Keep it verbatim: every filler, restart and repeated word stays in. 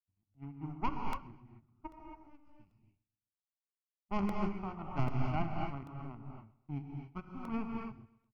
Oh, he's the son of God, he died for my son. But who is it?